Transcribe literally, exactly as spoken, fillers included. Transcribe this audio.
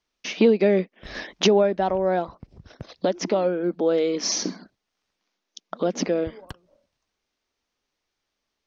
Here we go. Duo Battle Royale. Let's go, boys. Let's go.